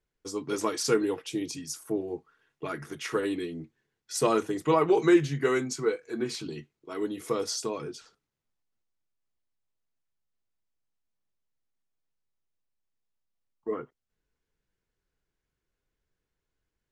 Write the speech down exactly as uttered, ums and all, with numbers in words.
there's, there's like so many opportunities for like the training side of things. But like, what made you go into it initially, like when you first started? Right.